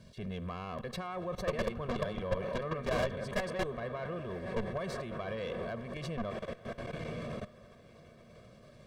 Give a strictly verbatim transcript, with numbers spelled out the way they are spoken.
ဒီနေ့မှာတခြား website တွေဖွင့်လို့ရပြီးတော့ကျွန်တော်တို့ကြာ Skype ကို Viber တို့လို voice တွေပါတဲ့ application တော့